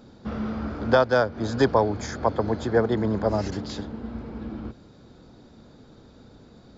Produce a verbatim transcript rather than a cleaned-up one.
Да-да, пизды получишь, потом у тебя времени понадобится.